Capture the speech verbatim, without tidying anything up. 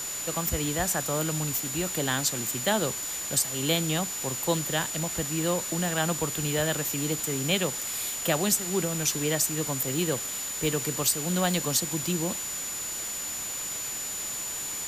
concedidas a todos los municipios que la han solicitado. Los aguileños, por contra, hemos perdido una gran oportunidad de recibir este dinero, que a buen seguro nos hubiera sido concedido, pero que por segundo año consecutivo